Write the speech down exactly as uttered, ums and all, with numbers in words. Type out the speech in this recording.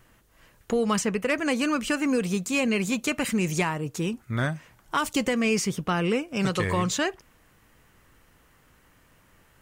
που μας επιτρέπει να γίνουμε πιο δημιουργικοί, ενεργοί και παιχνιδιάρικοι. Ναι. Άφκεται με ήσυχη πάλι, είναι okay. το κόνσεπτ.